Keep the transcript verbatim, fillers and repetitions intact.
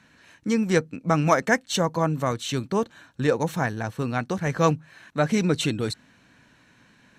Nhưng việc bằng mọi cách cho con vào trường tốt liệu có phải là phương án tốt hay không? Và khi mà chuyển đổi